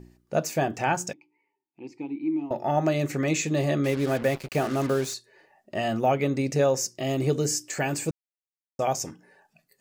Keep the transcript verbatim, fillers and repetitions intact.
That's fantastic. I just got to email all my information to him, maybe my bank account numbers and login details, and he'll just transfer. That's awesome.